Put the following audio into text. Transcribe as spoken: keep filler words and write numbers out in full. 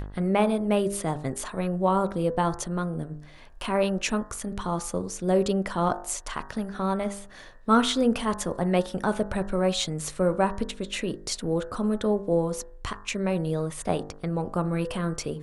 and men and maidservants hurrying wildly about among them, carrying trunks and parcels, loading carts, tackling harness, marshalling cattle, and making other preparations for a rapid retreat toward Commodore War's patrimonial estate in Montgomery County.